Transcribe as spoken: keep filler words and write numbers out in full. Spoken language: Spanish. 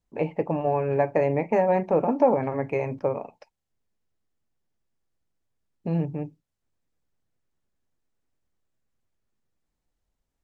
Este, como la academia quedaba en Toronto, bueno, me quedé en Toronto. Ujú.